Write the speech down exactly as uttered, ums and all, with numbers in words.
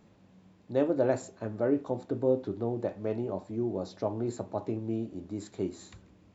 nevertheless I'm very comfortable to know that many of you were strongly supporting me in this case